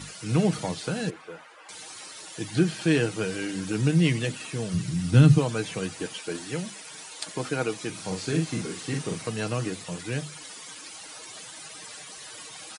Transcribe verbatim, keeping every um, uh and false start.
non française de faire, de mener une action d'information et de persuasion pour faire adopter le français, si possible, comme première langue étrangère